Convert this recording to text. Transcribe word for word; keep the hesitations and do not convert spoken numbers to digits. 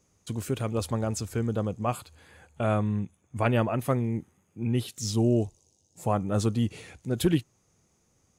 dazu geführt haben, dass man ganze Filme damit macht, ähm, waren ja am Anfang nicht so vorhanden. Also die, natürlich